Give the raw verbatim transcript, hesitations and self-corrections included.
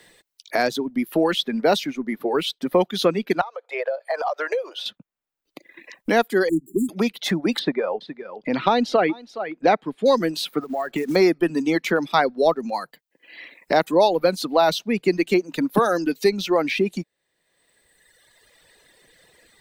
as it would be forced, investors would be forced to focus on economic data and other news. And after a week two weeks ago, in hindsight, that performance for the market may have been the near-term high watermark. After all, events of last week indicate and confirm that things are on shaky